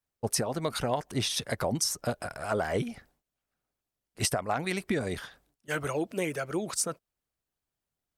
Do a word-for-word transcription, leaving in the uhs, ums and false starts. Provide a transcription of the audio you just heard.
Sozialdemokrat ist ein ganz äh, allein. Ist das langweilig bei euch? Ja, überhaupt nicht. Er braucht es nicht.